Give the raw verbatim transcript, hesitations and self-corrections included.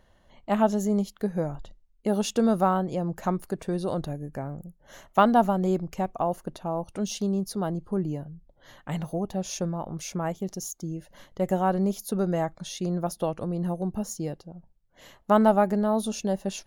Er hatte sie nicht gehört. Ihre Stimme war in ihrem Kampfgetöse untergegangen. Wanda war neben Cap aufgetaucht und schien ihn zu manipulieren. Ein roter Schimmer umschmeichelte Steve, der gerade nicht zu bemerken schien, was dort um ihn herum passierte. Wanda war genauso schnell verschwunden